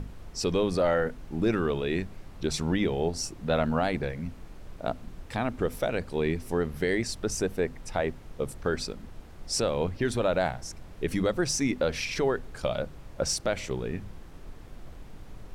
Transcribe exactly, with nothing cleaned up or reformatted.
So those are literally just reels that I'm writing uh, kind of prophetically for a very specific type of person. So here's what I'd ask. If you ever see a shortcut, especially,